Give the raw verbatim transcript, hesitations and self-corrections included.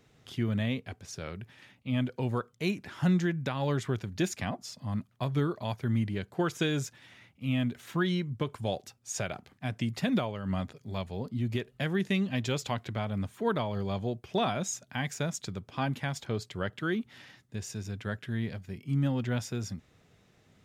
Q and A episode, and over eight hundred dollars worth of discounts on other Author Media courses, and free Book Vault setup. At the ten dollars a month level, you get everything I just talked about in the four dollars level, plus access to the podcast host directory. This is a directory of the email addresses and